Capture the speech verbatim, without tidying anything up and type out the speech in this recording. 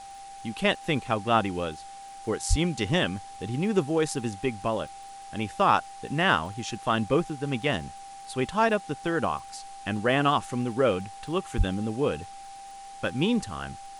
You can't think how glad he was, for it seemed to him that he knew the voice of his big bullock, and he thought that now he should find both of them again. So he tied up the third ox, and ran off from the road to look for them in the wood. But meantime,